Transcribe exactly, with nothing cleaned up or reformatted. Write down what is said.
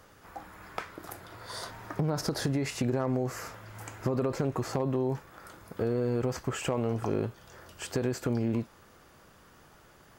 Na sto trzydzieści gramów wodorotlenku sodu yy, rozpuszczonym w czterystu mililitrach